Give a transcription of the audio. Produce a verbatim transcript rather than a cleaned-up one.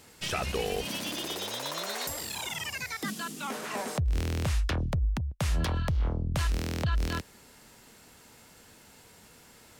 Chato.